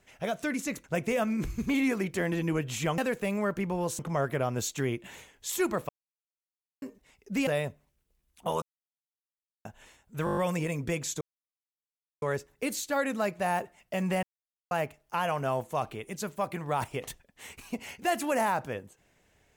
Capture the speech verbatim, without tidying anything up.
I got thirty-six. Like, they immediately turned it into a junk. Another thing where people will market on the street. Super fun. The say, oh, they're only hitting big stores. It started like that, and then, like, I don't know, fuck it. It's a fucking riot. That's what happens.